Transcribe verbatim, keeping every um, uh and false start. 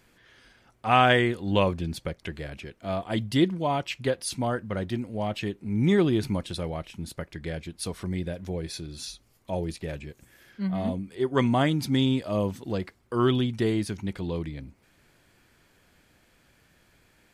I loved Inspector Gadget. Uh, I did watch Get Smart, but I didn't watch it nearly as much as I watched Inspector Gadget. So for me, that voice is always Gadget. Mm-hmm. Um, it reminds me of like early days of Nickelodeon.